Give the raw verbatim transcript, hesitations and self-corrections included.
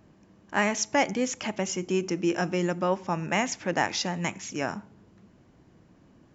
I expect this capacity to be available for mass production next year